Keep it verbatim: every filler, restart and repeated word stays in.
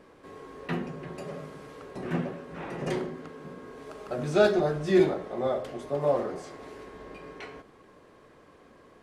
Обязательно отдельно она устанавливается.